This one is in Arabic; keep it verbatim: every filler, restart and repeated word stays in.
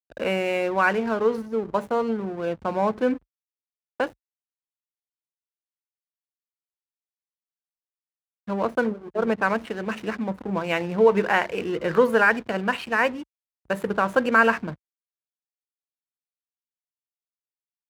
آآ وعليها رز وبصل وطماطم، بس. هو أصلًا الممبار ما يتعملش غير محشي لحمة مفرومة، يعني هو بيبقى ال الرز العادي بتاع المحشي العادي، بس بتعصجي معاه لحمة.